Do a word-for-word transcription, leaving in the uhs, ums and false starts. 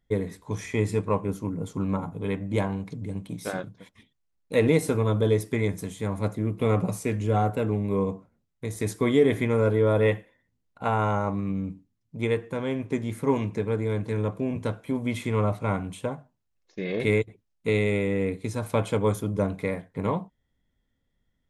scese proprio sul, sul mare, quelle bianche, bianchissime. certo. E lì è stata una bella esperienza, ci siamo fatti tutta una passeggiata lungo queste scogliere fino ad arrivare a, mm, direttamente di fronte, praticamente nella punta più vicino alla Francia, Sì, che, eh, che si affaccia poi su Dunkerque, no?